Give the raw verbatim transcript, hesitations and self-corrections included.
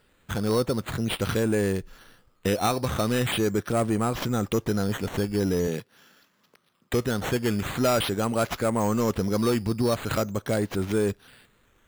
אני רואה אותם צריכים להשתחל ארבע חמש בקרב עם ארסנל. טוטנהאם יש לסגל, טוטנהאם סגל נפלא, שגם רץ כמה עונות, הם גם לא איבדו אף אחד בקיץ הזה.